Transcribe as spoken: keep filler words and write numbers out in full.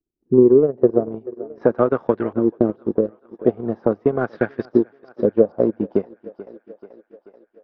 نیروی انتظامی ستاد خود را زود نرسوده بهینه‌سازی مصرف سوخت در جاهای دیگه.